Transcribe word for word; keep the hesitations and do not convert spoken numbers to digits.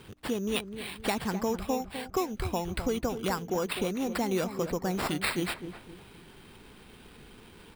见面，加强沟通，共同推动两国全面战略合作关系持续。